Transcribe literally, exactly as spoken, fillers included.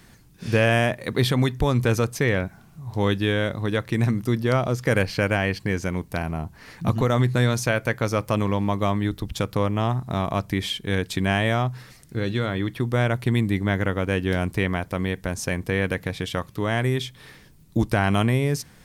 De, és amúgy pont ez a cél, hogy, hogy aki nem tudja, az keressen rá és nézzen utána. Akkor uh-huh. amit nagyon szeretek, az a Tanulom Magam YouTube csatorna, a Attis csinálja. Ő egy olyan youtuber, aki mindig megragad egy olyan témát, ami éppen szerinte érdekes és aktuális, utána néz,